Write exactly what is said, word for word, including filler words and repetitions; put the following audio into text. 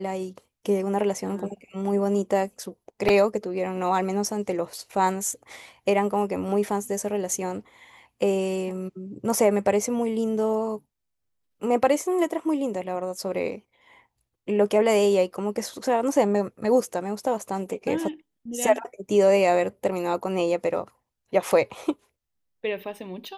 y que una relación como que muy bonita, su- creo que tuvieron, ¿no? Al menos ante los fans, eran como que muy fans de esa relación. Em, no sé, me parece muy lindo, me parecen letras muy lindas, la verdad, sobre lo que habla de ella y como que, su- o sea, no sé, me, me gusta, me gusta bastante que Ah, fa- se mira, arrepentido de haber terminado con ella, pero ya fue. pero fue hace mucho.